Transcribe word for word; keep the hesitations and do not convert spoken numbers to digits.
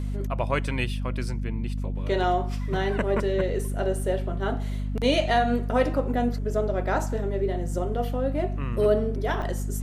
Aber heute nicht. Heute sind wir nicht vorbereitet. Genau. Nein, heute ist alles sehr spontan. Nee, ähm, heute kommt ein ganz besonderer Gast. Wir haben ja wieder eine Sonderfolge. Mhm. Und ja, es ist